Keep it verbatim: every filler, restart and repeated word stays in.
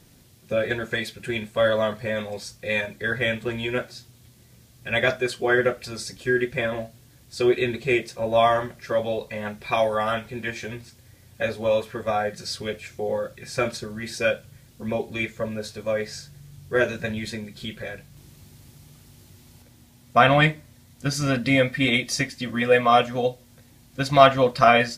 the interface between fire alarm panels and air handling units. And I got this wired up to the security panel so it indicates alarm, trouble, and power on conditions, as well as provides a switch for a sensor reset remotely from this device rather than using the keypad. Finally, this is a D M P eight sixty relay module. This module ties